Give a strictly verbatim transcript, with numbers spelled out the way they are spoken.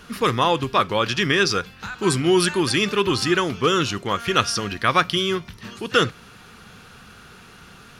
informal do pagode de mesa, os músicos introduziram o banjo com afinação de cavaquinho, o tantã